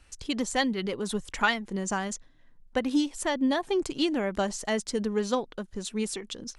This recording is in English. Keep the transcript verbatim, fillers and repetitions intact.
He descended, it was with triumph in his eyes, but he said nothing to either of us as to the result of his researches.